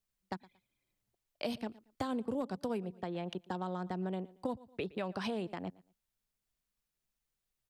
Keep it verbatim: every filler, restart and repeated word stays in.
Ehkä tämä on niinku ruokatoimittajienkin tavallaan tämmöinen koppi, jonka heitän, että